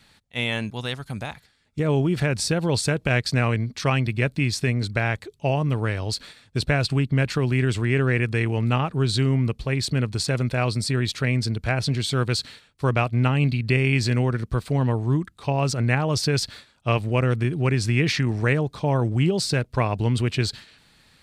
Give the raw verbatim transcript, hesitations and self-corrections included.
And will they ever come back? Yeah, well, we've had several setbacks now in trying to get these things back on the rails. This past week, Metro leaders reiterated they will not resume the placement of the seven thousand series trains into passenger service for about ninety days in order to perform a root cause analysis of what are the what is the issue, rail car wheel set problems, which is